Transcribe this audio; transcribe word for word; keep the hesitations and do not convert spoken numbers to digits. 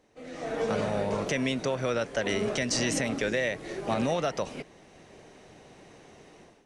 あの県民投票だったり県知事選挙で、まあ、ノーだと